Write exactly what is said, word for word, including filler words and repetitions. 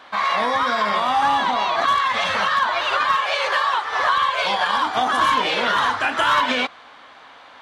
哦，单单。